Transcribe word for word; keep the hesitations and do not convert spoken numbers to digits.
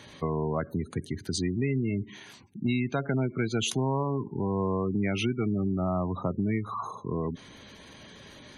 от них каких-то заявлений. И так оно и произошло неожиданно на выходных.